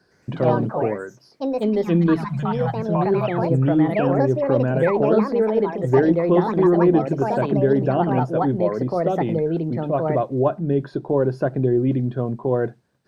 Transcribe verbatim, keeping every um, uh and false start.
tone chords. In this, in this, in this new family of chromatic chords, very closely related to the secondary dominance to the secondary dominance that we've already studied. We talked about what makes a chord a secondary leading tone chord.